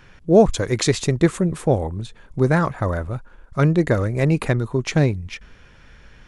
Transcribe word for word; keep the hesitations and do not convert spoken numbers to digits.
Water exists in different forms without, however, undergoing any chemical change.